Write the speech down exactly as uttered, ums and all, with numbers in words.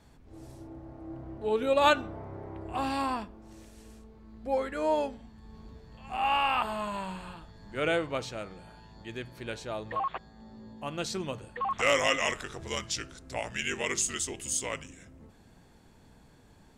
Ne oluyor lan? Aa! Boynum! Aa! Görev başarılı. Gidip flaşı alma. Anlaşılmadı. Derhal arka kapıdan çık. Tahmini varış süresi otuz saniye.